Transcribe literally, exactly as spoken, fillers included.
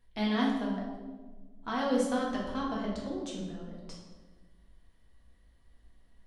And I thought, I always thought that Papa had told you about it.